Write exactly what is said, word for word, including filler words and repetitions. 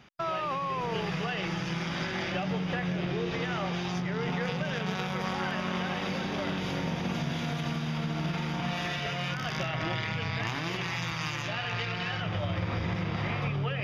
Double check the movie out. Here is your winner with number five, the nine Woodward. We'll see the